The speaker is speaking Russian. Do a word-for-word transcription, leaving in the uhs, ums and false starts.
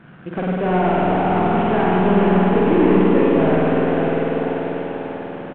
И когда